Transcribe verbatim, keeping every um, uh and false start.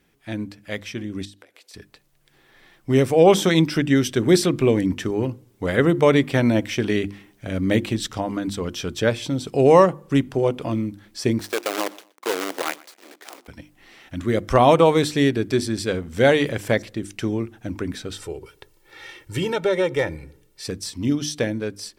and actually respects it. We have also introduced a whistleblowing tool where everybody can actually uh, make his comments or suggestions or report on things that are not going right in the company. And we are proud, obviously, that this is a very effective tool and brings us forward. Wienerberger again sets new standards